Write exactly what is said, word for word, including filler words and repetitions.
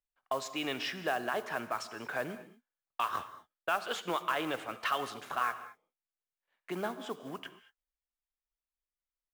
aus denen Schüler Leitern basteln können? Ach, das ist nur eine von tausend Fragen. Genauso gut